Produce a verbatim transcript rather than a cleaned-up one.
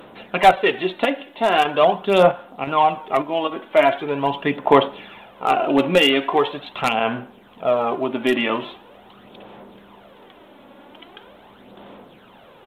like I said, just take your time. Don't, uh, I know I'm, I'm going a little bit faster than most people. Of course, uh, with me, of course, it's time uh, with the videos.